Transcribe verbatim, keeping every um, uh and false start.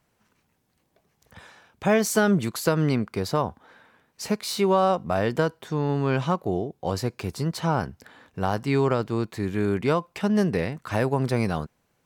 팔삼육삼님께서 색시와 말다툼을 하고 어색해진 차안. 라디오라도 들으려 켰는데 가요광장에 나온